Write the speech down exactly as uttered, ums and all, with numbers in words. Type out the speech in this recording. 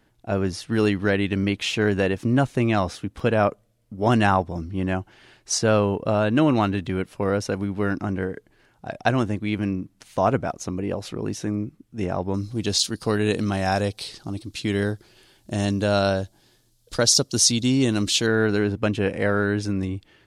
I was really ready to make sure that if nothing else, we put out one album, you know. So uh, no one wanted to do it for us. We weren't under, I, I don't think we even thought about somebody else releasing the album. We just recorded it in my attic on a computer and uh, pressed up the C D, and I'm sure there was a bunch of errors in the